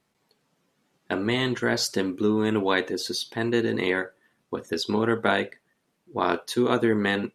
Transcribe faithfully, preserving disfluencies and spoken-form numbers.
A man dressed in blue and white is suspended in air with his motorbike while two other men